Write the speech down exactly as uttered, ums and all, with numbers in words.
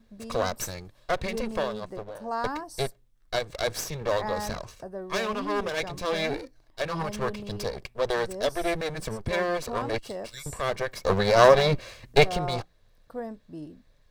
collapsing. A painting falling off the wall. It, it, I've I've seen it all go south. I own a home, and I can tell you, I know how much work it can take. Whether it's everyday maintenance and repairs, or making dream projects a reality, it can be. Crimp bead.